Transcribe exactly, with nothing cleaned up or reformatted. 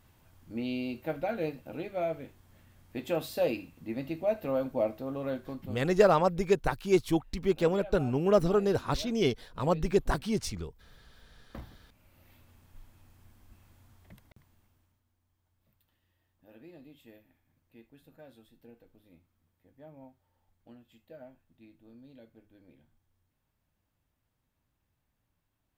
Mi Cavdale arriva perciò sei di ventiquattro è un quarto, allora il conto. Manager আমার দিকে তাকিয়ে চোখ টিপে কেমন একটা নোংরা ধরনের হাসি নিয়ে আমার দিকে তাকিয়েছিল। Ravina dice che in questo caso si tratta così, che abbiamo una città di duemila per duemila.